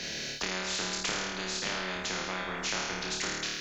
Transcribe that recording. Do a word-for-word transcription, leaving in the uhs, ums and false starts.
Yes, just turn this area into a vibrant shopping district.